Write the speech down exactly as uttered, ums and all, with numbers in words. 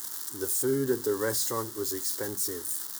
The food at the restaurant was expensive.